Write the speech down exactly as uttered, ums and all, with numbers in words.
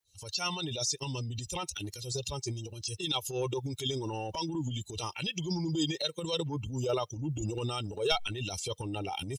fa caman ni lase an ma midi trente ani quatorze heures trente ni ɲɔgɔn cɛ i n'a fɔ dɔgɔkun kelen kɔnɔ pankuru wuli ko tan ani dugu minnu bɛ yen ni air Côte d'Ivoire b'o dugu yala k'olu don ɲɔgɔn na nɔgɔya ani lafiya kɔnɔna la ani